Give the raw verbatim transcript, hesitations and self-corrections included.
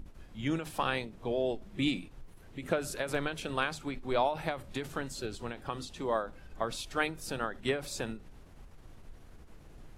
unifying goal be? Because, as I mentioned last week, we all have differences when it comes to our, our strengths and our gifts, and